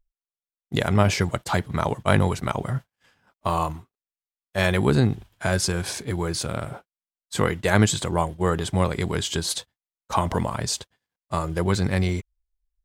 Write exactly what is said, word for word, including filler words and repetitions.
yeah, I'm not sure what type of malware, but I know it was malware. Um, and it wasn't as if it was, uh, sorry, damage is the wrong word. It's more like it was just compromised. Um, there wasn't any